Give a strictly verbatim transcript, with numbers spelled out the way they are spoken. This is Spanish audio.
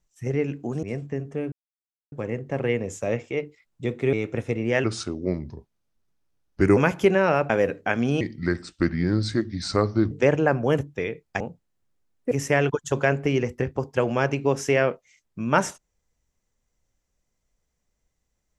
Ser el único cliente dentro de cuarenta rehenes, ¿sabes qué? Yo creo que preferiría lo segundo. Pero más que nada, a ver, a mí la experiencia quizás de ver la muerte, ¿no? Que sea algo chocante y el estrés postraumático sea más